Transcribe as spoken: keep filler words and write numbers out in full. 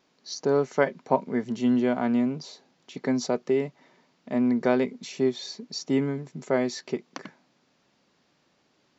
Stir Fried Pork with Ginger Onions Chicken Satay and Garlic Chives Steamed Rice Cake